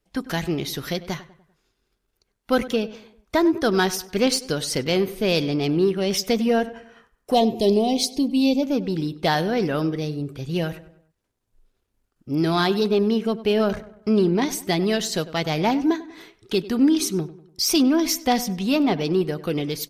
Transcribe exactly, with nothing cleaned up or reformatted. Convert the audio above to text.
tu carne sujeta. Porque tanto más presto se vence el enemigo exterior, cuanto no estuviere debilitado el hombre interior. No hay enemigo peor ni más dañoso para el alma que tú mismo, si no estás bien avenido con el Espíritu.